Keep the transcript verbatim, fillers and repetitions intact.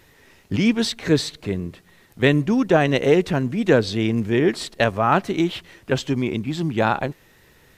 Liebes Christkind, wenn du deine Eltern wiedersehen willst, erwarte ich, dass du mir in diesem Jahr ein